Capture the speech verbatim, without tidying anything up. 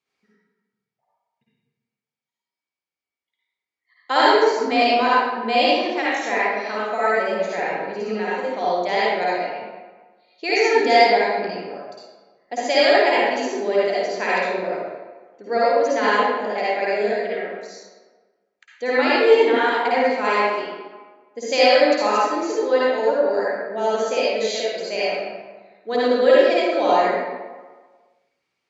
Others may, may have kept track of how far they had traveled using a method called dead reckoning. Here's how dead reckoning worked. A sailor had a piece of wood that was tied to a rope. The rope was knotted at regular intervals. There might be a knot every five feet. The sailor would toss the piece of wood overboard while the, the ship was sailing. When the wood hit the water,